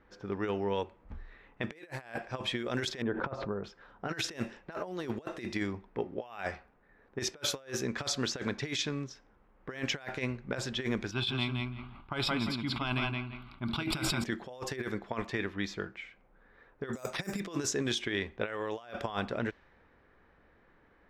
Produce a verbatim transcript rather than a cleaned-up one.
to the real world. And Beta Hat helps you understand your customers, understand not only what they do, but why. They specialize in customer segmentations, brand tracking, messaging and positioning, pricing and S K U planning, and playtesting through qualitative and quantitative research. There are about ten people in this industry that I rely upon to understand